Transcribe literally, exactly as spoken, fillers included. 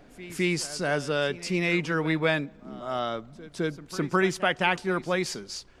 feasts. As a teenager, we went uh, to some pretty spectacular places.